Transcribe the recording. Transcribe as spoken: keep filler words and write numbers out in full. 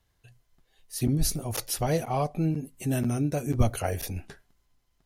Sie müssen auf zwei Arten ineinander übergreifen.